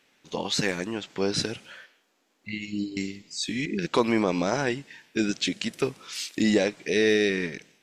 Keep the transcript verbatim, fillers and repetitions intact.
doce años puede ser. Y sí, con mi mamá ahí, desde chiquito. Y ya, eh,